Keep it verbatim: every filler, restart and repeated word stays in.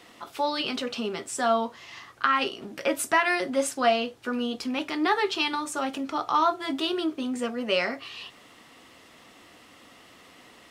fully entertainment. So I it's better this way for me to make another channel so I can put all the gaming things over there.